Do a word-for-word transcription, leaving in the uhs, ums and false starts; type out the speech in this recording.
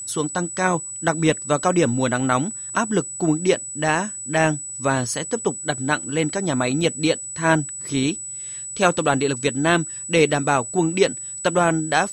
xuống tăng cao, đặc biệt vào cao điểm mùa nắng nóng, áp lực cung ứng điện đã, đang và sẽ tiếp tục đặt nặng lên các nhà máy nhiệt điện, than, khí. Theo Tập đoàn Điện lực Việt Nam, để đảm bảo cung ứng điện, tập đoàn đã